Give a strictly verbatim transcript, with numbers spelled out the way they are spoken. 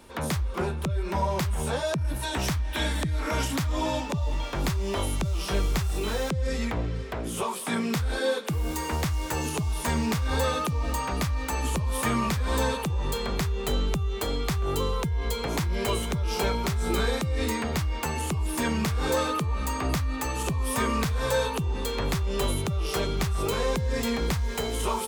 Спитай мого серця, чи ти віриш в любов. Вона скаже, без неї зовсім не то, зовсім не то, зовсім не то. Вона скаже, без неї зовсім не то, зовсім не то. Вона скаже, без неї зовсім